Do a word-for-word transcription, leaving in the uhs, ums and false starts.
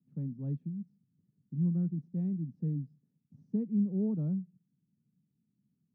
translations. The New American Standard says, set in order